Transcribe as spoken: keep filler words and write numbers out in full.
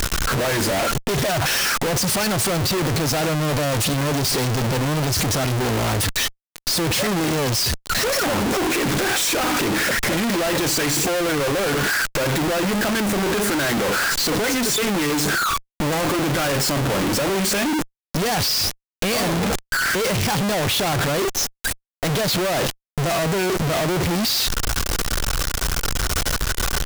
Why is that? Yeah, well, it's a final frontier because I don't know about if you know this, David, but none of us gets out of here alive. So it truly is. Okay, but that's shocking. Usually I just say spoiler alert, but well, you come in from a different angle. So what you're saying is, we're all going to die at some point. Is that what you're saying? Yes. And, it, I know, shock, right? And guess what? The other, the other piece,